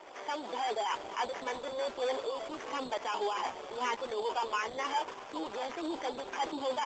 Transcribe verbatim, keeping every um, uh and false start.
स्तंभ ढह गया। अब इस मंदिर में केवल एक ही स्तंभ बचा हुआ है। यहाँ के लोगों का मानना है कि जैसे ही कलयुग खत्म होगा